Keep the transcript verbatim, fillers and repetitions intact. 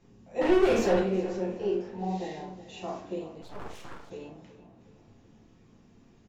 Everyday is a, is an ache more than a short pain. It's not a short pain.